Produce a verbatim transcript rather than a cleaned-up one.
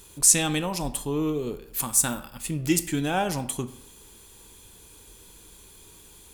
Donc c'est un mélange entre... Enfin, c'est un, un film d'espionnage entre